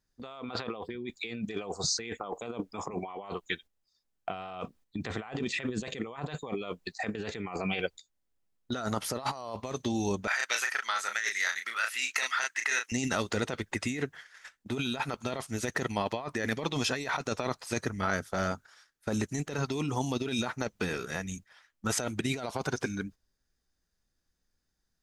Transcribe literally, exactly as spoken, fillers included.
ده مثلا لو في ويك اند، لو في الصيف او كده بنخرج مع بعض وكده. آه، انت في العادي بتحب تذاكر لوحدك ولا بتحب تذاكر مع زمايلك؟ لا انا بصراحه برضو بحب اذاكر مع زمايلي، يعني بيبقى في كام حد كده، اتنين او تلاته بالكتير، دول اللي احنا بنعرف نذاكر مع بعض. يعني برضو مش اي حد هتعرف تذاكر معاه، ف فالاتنين تلاته دول هم دول اللي احنا ب... يعني مثلا بنيجي على فتره